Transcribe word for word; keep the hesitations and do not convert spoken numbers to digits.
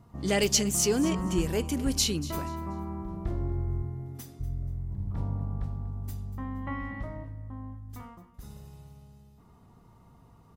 La recensione di Rete due cinque.